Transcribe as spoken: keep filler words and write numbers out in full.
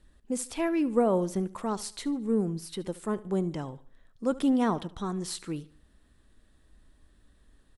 Miss Terry rose and crossed two rooms to the front window, looking out upon the street.